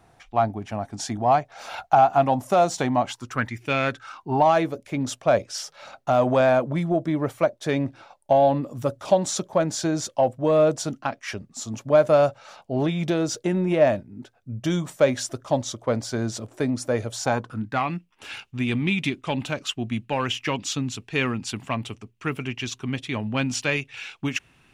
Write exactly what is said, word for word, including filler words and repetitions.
language, and I can see why. Uh, and on Thursday, March the twenty-third, live at King's Place, uh, where we will be reflecting on the consequences of words and actions and whether leaders in the end do face the consequences of things they have said and done. The immediate context will be Boris Johnson's appearance in front of the Privileges Committee on Wednesday, which